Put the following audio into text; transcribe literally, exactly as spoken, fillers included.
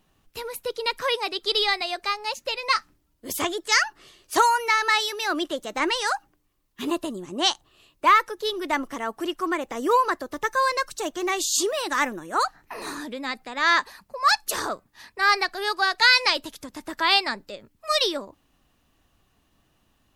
とても素敵な恋ができるような予感がしてるの。うさぎちゃん、そんな甘い夢を見ていちゃダメよ。あなたにはね、ダークキングダムから送り込まれた妖魔と戦わなくちゃいけない使命があるのよ。なるなったら困っちゃう。なんだかよくわかんない敵と戦えなんて無理よ。